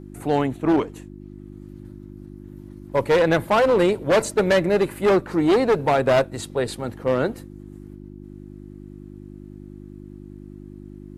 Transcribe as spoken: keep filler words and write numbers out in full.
flowing through it. Okay, and then finally, what's the magnetic field created by that displacement current?